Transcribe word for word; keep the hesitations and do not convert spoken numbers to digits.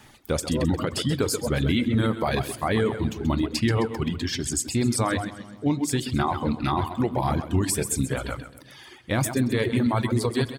dass die Demokratie das überlegene, wahlfreie und humanitäre politische System sei und sich nach und nach global durchsetzen werde. Erst in der ehemaligen Sowjetunion